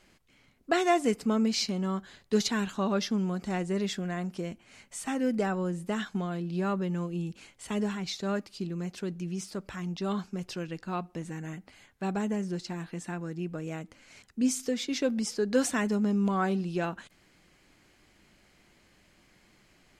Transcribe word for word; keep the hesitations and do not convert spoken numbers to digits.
بعد از اتمام شنا دوچرخه هاشون منتظرشونن که صد و دوازده مایل یا به نوعی صد و هشتاد کیلومتر و دویست و پنجاه متر رکاب بزنن و بعد از دوچرخه سواری باید بیست و شش و بیست و دو صدم مایل یا